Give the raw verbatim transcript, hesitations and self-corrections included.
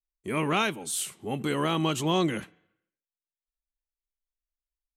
Your rivals won't be around much longer.